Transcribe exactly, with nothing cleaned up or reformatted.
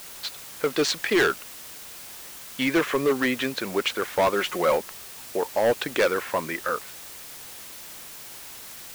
have disappeared, either from the regions in which their fathers dwelt, or altogether from the earth.